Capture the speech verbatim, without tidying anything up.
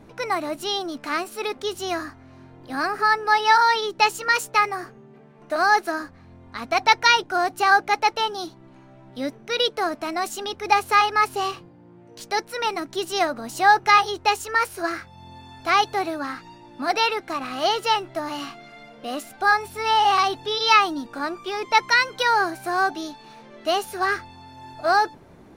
僕のロジーに関する記事をよんほんご用意いたしましたの。どうぞ温かい紅茶を片手にゆっくりとお楽しみくださいませ。一つ目の記事をご紹介いたしますわ。タイトルはモデルからエージェントへレスポンス エーアイピーアイ にコンピュータ環境を装備ですわ。お